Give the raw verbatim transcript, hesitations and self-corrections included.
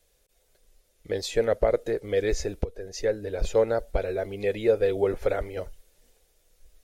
Mención aparte merece el potencial de la zona para la minería del wolframio.